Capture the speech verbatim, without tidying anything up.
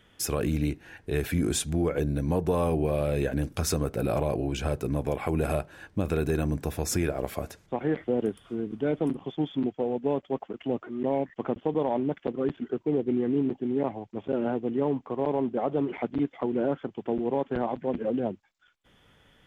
الإسرائيلي في أسبوع مضى، ويعني انقسمت الآراء ووجهات النظر حولها. ماذا لدينا من تفاصيل عرفات؟ صحيح فارس. بداية بخصوص المفاوضات وقف إطلاق النار، فقد صدر عن مكتب رئيس الحكومة بنيامين نتنياهو مساء هذا اليوم قرارا بعدم الحديث حول آخر تطوراتها عبر الإعلام.